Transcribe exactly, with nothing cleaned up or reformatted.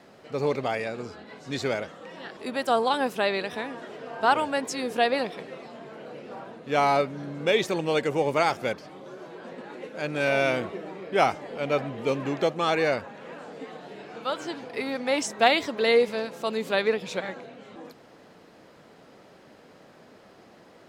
Dat hoort erbij, ja. Dat is niet zo erg. Ja, u bent al langer vrijwilliger. Waarom bent u een vrijwilliger? Ja, meestal omdat ik ervoor gevraagd werd. En uh, ja, en dan, dan doe ik dat maar, ja. Wat is u het meest bijgebleven van uw vrijwilligerswerk?